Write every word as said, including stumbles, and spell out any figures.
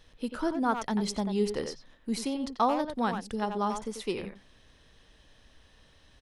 He could not understand Eustace, who seemed all at once to have lost his fear.